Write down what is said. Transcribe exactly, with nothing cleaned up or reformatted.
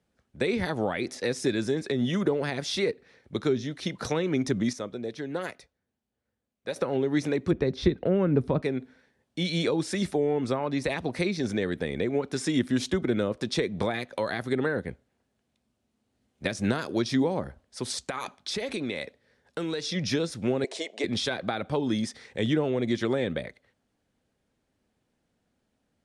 They have rights as citizens, and you don't have shit because you keep claiming to be something that you're not. That's the only reason they put that shit on the fucking E E O C forms, all these applications and everything. They want to see if you're stupid enough to check black or African American. That's not what you are. So stop checking that unless you just want to keep getting shot by the police and you don't want to get your land back.